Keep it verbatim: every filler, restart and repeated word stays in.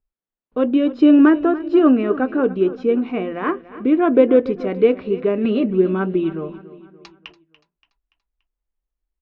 Odiechieng' ma thoth ji ong'eyo kaka odiechieng' hera biro bedo tich adek higani dwe mabiro.